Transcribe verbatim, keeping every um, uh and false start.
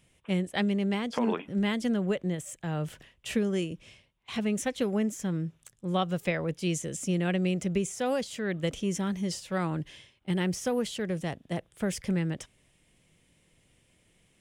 And I mean, imagine totally. imagine the witness of truly having such a winsome love affair with Jesus. You know what I mean? To be so assured that he's on his throne. And I'm so assured of that, that first commandment.